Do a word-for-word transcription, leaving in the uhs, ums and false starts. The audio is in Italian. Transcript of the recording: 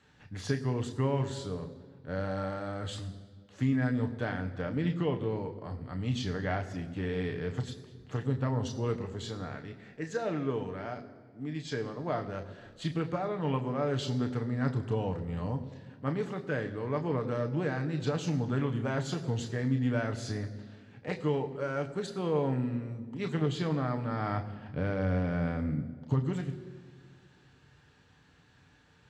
il secolo scorso, eh, fine anni ottanta, mi ricordo amici, ragazzi che eh, frequentavano scuole professionali e già allora mi dicevano: guarda, ci preparano a lavorare su un determinato tornio, ma mio fratello lavora da due anni già su un modello diverso con schemi diversi. Ecco, eh, questo io credo sia una, una eh, qualcosa che